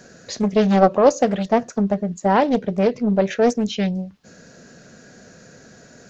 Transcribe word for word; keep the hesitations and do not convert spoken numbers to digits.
Рассмотрение вопроса о гражданском потенциале придает ему большое значение.